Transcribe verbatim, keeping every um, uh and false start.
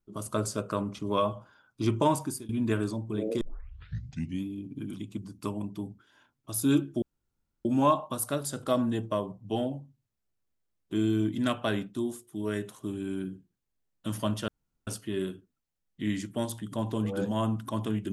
Pascal Siakam, tu vois. Je pense que c'est l'une des raisons pour lesquelles j'ai euh, l'équipe de Toronto. Parce que pour, pour moi, Pascal Siakam n'est pas bon. Euh, il n'a pas l'étoffe pour être euh, un franchise player. Et je pense que quand on lui Ouais. demande, quand on lui demande